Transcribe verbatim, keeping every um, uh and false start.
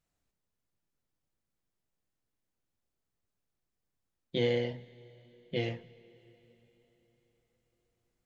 예, 예.